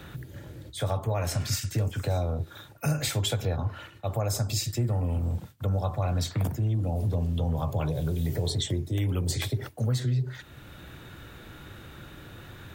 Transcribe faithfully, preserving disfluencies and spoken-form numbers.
ce rapport à la simplicité, en tout cas, euh, il faut que ce soit clair, hein, rapport à la simplicité dans, le, dans mon rapport à la masculinité ou dans, dans, dans le rapport à l'hétérosexualité ou l'homosexualité. Vous comprenez ce que je veux dire ?